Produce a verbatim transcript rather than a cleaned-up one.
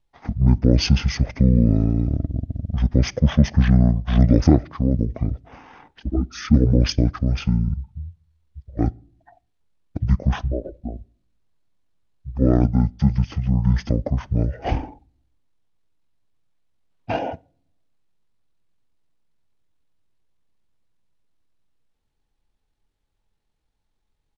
Mes pensées, c'est surtout, euh, je pense qu'aux choses que je, que je dois faire, tu vois, donc, euh, ça va être sûrement ça, tu vois, c'est, ouais, des cauchemars, là. Ouais, des, des, des to-do list en cauchemar.